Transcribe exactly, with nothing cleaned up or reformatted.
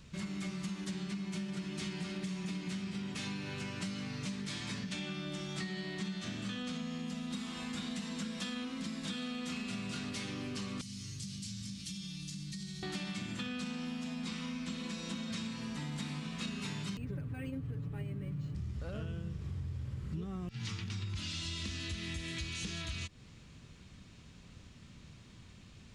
You felt very influenced by Image? Uh, no.